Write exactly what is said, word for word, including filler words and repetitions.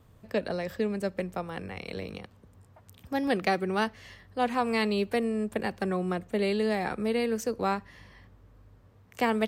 เกิดอะไรขึ้นมันจะเป็นประมาณไหนอะไรเงี้ยมันเหมือนกลายเป็นว่าเราทำงานนี้เป็นเป็นอัตโนมัติไปเรื่อยๆอ่ะไม่ได้รู้สึกว่าการไป